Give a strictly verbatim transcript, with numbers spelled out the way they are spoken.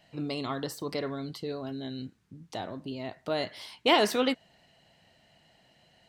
the main artist will get a room too, and then that'll be it. But yeah, it's really